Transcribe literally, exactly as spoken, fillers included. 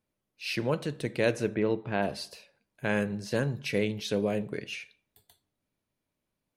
She wanted to get the bill passed and then change the language.